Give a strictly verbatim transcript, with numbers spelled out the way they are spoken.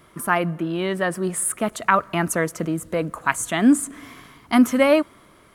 Inside these as we sketch out answers to these big questions. And today,